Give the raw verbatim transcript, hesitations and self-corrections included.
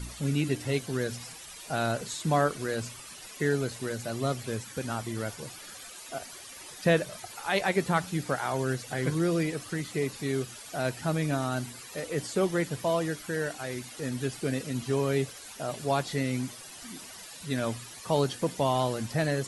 We need to take risks, uh, smart risks, fearless risks. I love this, but not be reckless. Uh, Ted, I, I could talk to you for hours. I really appreciate you uh, coming on. It's so great to follow your career. I am just going to enjoy uh, watching, you know, college football and tennis